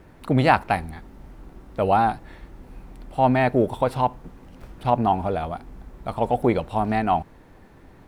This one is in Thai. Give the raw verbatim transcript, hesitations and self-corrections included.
กูไม่อยากแต่งอะแต่ว่าพ่อแม่กูก็ชอบชอบน้องเขาแล้วอะแล้วเขาก็คุยกับพ่อแม่น้อง